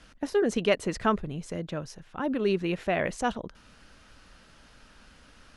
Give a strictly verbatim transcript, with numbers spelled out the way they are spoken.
"As soon as he gets his company," said Joseph, "I believe the affair is settled."